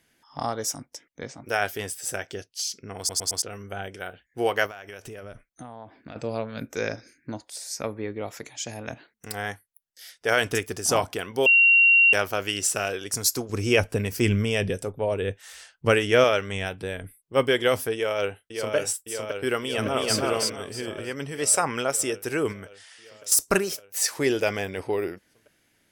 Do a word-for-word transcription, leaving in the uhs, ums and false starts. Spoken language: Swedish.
Ja, det är sant. Det är sant. Där finns det säkert någonstans där de vägrar, vågar vägra tv. Ja, men då har de inte något av biografer kanske heller. Nej, det har inte riktigt till saken. Ja. I alla fall visar liksom storheten i filmmediet och vad det, vad det gör med... Vad biografer gör, gör som bäst, gör, hur de menar, hur, de, hur, hur, ja, men hur vi samlas i ett rum. Spritt skilda människor